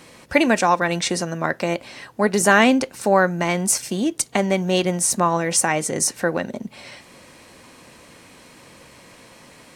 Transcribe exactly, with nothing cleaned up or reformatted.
pretty much all running shoes on the market, were designed for men's feet and then made in smaller sizes for women.